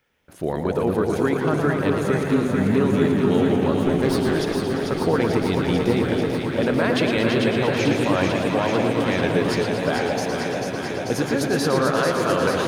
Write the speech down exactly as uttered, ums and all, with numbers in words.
Form with over three hundred fifty million global monthly visitors, according to Indeed data, and a matching engine that helps you find quality candidates fast. As a business owner, I found that